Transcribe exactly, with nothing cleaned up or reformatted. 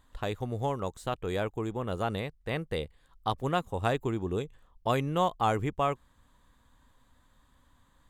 ঠাইসমূহৰ নক্সা তৈয়াৰ কৰিব নাজানে, তেন্তে আপোনাক সহায় কৰিবলৈ অন্য আৰ ভি পাৰ্ক